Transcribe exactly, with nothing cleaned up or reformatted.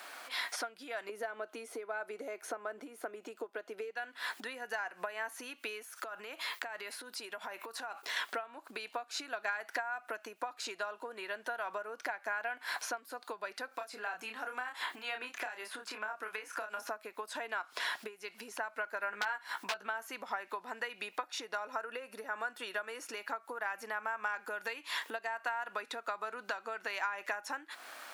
संघीय निजामती सेवा विधेयक सम्बन्धी समितिको प्रतिवेदन दुई हजार बयासी पेश गर्ने कार्यसूची रहेको छ। प्रमुख विपक्षी लगायतका प्रतिपक्षी दलको निरन्तर अवरोधका कारण संसदको बैठक पछिल्ला दिनहरूमा नियमित कार्यसूचीमा प्रवेश गर्न सकेको छैन। बेजेट भिसा प्रकरणमा बदमाशी भएको भन्दै विपक्षी दलहरूले गृहमन्त्री रमेश लेखकको राजीनामा माग गर्दै लगातार बैठक अवरुद्ध गर्दै आएका छन्।